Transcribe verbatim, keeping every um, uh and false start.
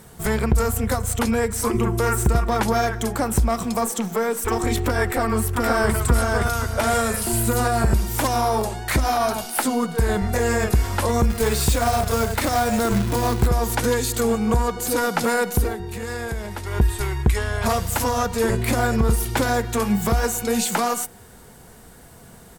Währenddessen kannst du nix und du bist dabei wack. Du kannst machen was du willst, doch ich pay kein Respekt. S N V K zu dem E und ich habe keinen Bock auf dich, du Nutte, bitte geh. Hab vor dir keinen Respekt und weiß nicht was